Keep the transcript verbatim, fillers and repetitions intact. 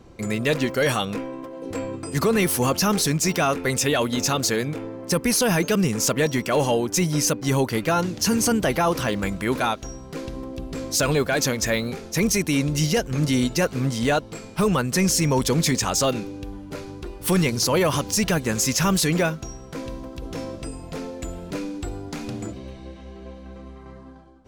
明年一月舉行。如果你符合參選資格並且有意參選，就必須喺今年十一月九號至二十二號期間親身遞交提名表格。想了解詳情，請致電二一五二一五二一向民政事務總署查詢。歡迎所有合資格人士參選㗎。